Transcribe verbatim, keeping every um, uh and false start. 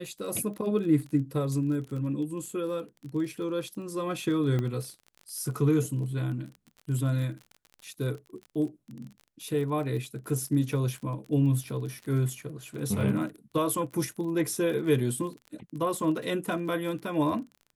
İşte aslında powerlifting tarzında yapıyorum. Hani uzun süreler bu işle uğraştığınız zaman şey oluyor biraz. Sıkılıyorsunuz yani. Düzeni işte o şey var ya işte kısmi çalışma, omuz çalış, göğüs çalış Hı vesaire. hı. Daha sonra push pull legs'e veriyorsunuz. Daha sonra da en tembel yöntem olan